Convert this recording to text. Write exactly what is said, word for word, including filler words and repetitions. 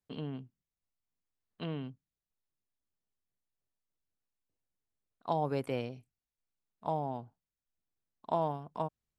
응, 응. 어, 외대. 어, 어, 어.